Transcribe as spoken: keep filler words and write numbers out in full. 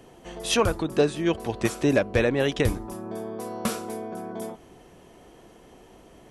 sur la Côte d'Azur pour tester la belle américaine.